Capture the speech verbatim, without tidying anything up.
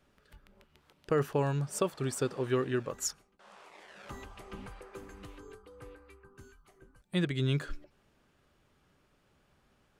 Perform soft reset of your earbuds. In the beginning,